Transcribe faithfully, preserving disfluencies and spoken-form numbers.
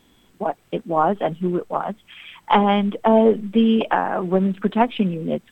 what it was and who it was. And uh, the uh, women's protection units